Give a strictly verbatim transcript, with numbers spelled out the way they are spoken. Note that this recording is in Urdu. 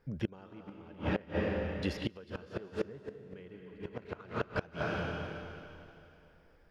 دماغی بیماری ہے جس کی وجہ سے اس نے میرے مردے پر لعنت لگا دی.